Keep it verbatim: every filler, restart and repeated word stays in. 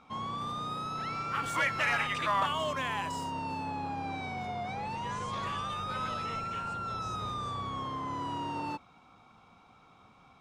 I'm sweeping out of your car. My own ass.